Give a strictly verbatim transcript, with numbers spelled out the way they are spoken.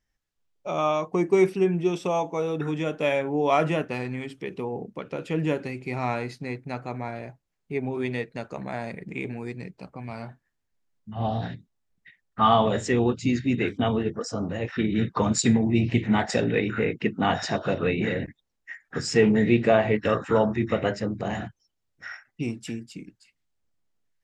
आ, कोई कोई फिल्म जो सौ करोड़ हो जाता है वो आ जाता है न्यूज़ पे, तो पता चल जाता है कि हाँ इसने इतना कमाया, ये मूवी ने इतना कमाया है, ये मूवी ने इतना कमाया। हाँ। हाँ, वैसे वो चीज भी देखना मुझे पसंद है कि कौन सी मूवी कितना चल रही है, कितना अच्छा कर रही है। उससे मूवी का हिट और फ्लॉप भी पता चलता है। जी जी जी जी।